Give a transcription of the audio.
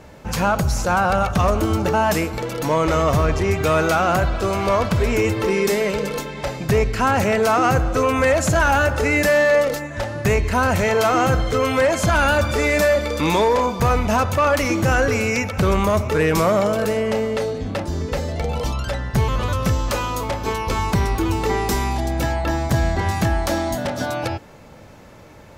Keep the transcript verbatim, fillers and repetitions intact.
ঝাপসা অন্ধারে মন হজি গলা তুম প্রীতি রে देखा हेला तुम्हें साथी रे देखा हेला तुम्हें साथी रे मो बंधा पड़ी गली तुम प्रेम रे